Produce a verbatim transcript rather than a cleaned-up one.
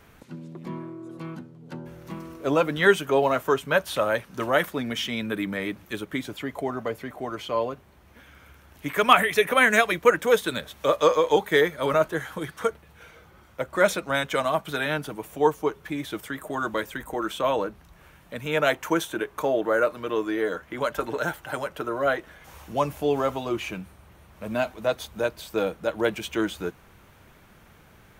Eleven years ago when I first met Cy, the rifling machine that he made is a piece of three quarter by three quarter solid. He come out here, he said, come out here and help me put a twist in this. Uh, uh, okay, I went out there, we put a crescent wrench on opposite ends of a four foot piece of three quarter by three quarter solid, and he and I twisted it cold right out in the middle of the air. He went to the left, I went to the right, one full revolution, and that that's that's the that registers that